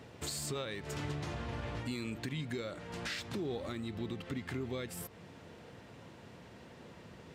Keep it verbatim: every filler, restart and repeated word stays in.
Сайт. Интрига. Что они будут прикрывать?